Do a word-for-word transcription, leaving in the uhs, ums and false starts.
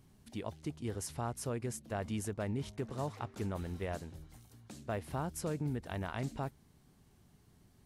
die Optik Ihres Fahrzeuges, da diese bei Nichtgebrauch abgenommen werden. Bei Fahrzeugen mit einer Einpark